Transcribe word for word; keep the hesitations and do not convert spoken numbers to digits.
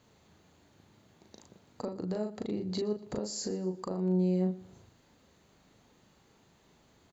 когда придет посылка мне